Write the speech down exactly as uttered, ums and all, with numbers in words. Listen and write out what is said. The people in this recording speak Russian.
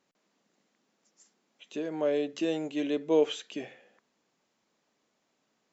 где мои деньги лебовски